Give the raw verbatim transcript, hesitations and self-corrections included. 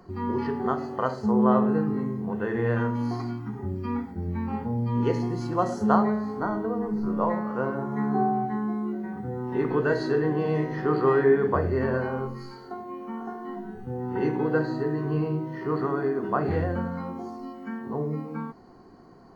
Учит нас прославленный мудрец. Если сил осталось на два вздоха, и куда сильнее чужой боец, и куда сильнее чужой боец, ну,